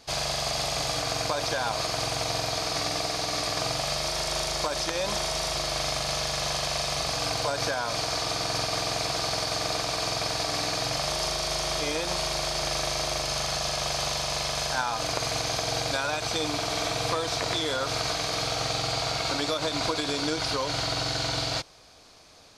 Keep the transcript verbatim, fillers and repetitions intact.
Clutch out. Clutch in. Clutch out. In. Out. Now that's in first gear. Let me go ahead and put it in neutral.